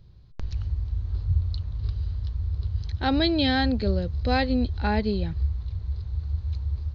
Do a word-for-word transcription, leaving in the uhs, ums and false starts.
а мы не ангелы парень ария